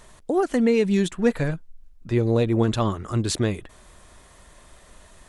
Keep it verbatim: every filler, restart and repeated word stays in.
Or they may have used wicker, the young lady went on, undismayed.